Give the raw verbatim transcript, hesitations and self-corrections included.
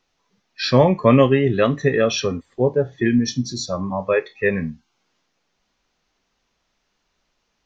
Sean Connery lernte er schon vor der filmischen Zusammenarbeit kennen.